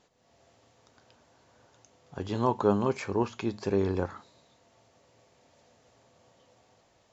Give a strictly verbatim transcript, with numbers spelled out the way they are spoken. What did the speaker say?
одинокая ночь русский трейлер